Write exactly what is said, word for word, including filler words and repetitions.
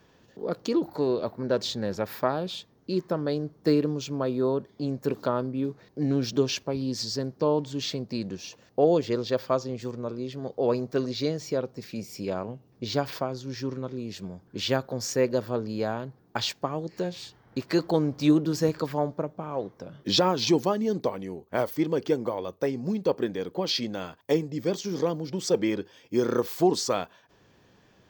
aquilo que a comunidade chinesa faz e também termos maior intercâmbio nos dois países, em todos os sentidos. Hoje eles já fazem jornalismo, ou a inteligência artificial já faz o jornalismo, já consegue avaliar as pautas e que conteúdos é que vão para a pauta. Já Giovanni Antônio afirma que Angola tem muito a aprender com a China em diversos ramos do saber e reforça